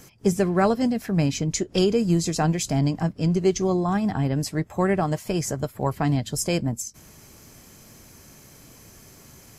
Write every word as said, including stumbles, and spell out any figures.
is the relevant information to aid a user's understanding of individual line items reported on the face of the four financial statements.